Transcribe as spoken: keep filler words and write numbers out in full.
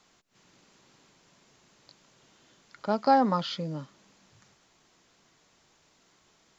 какая машина